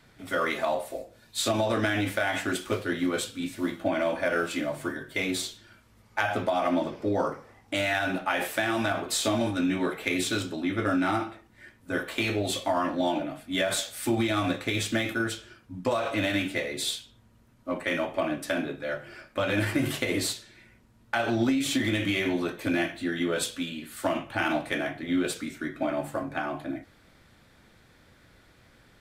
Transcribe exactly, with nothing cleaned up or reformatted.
very helpful. Some other manufacturers put their U S B three point oh headers, you know, for your case at the bottom of the board. And I found that with some of the newer cases, believe it or not, their cables aren't long enough. Yes, phooey on the case makers, but in any case, okay, no pun intended there, but in any case, at least you're going to be able to connect your U S B front panel connector, U S B three point oh front panel connector.